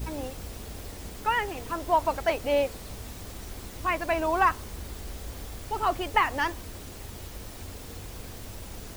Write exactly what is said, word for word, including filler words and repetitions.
อันนี้ก็เห็นทำตัวปกติดีใครจะไปรู้ล่ะว่าเขาคิดแบบนั้น